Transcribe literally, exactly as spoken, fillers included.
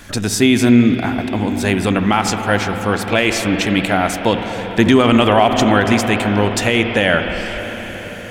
to the season. I wouldn't say he was under massive pressure first place from Tsimikas, but they do have another option where at least they can rotate there.